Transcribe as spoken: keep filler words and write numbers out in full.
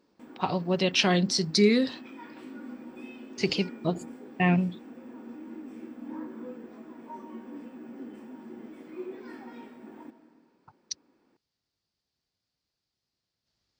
part of what they're trying to do to keep us down.